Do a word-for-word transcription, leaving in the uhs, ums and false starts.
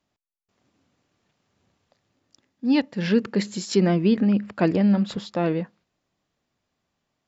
нет жидкости синовиальной в коленном суставе